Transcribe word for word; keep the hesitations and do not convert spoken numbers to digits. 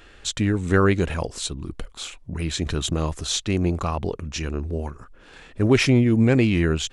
"Steer very good health," said Lupex, raising to his mouth a steaming goblet of gin and water, "and wishing you many years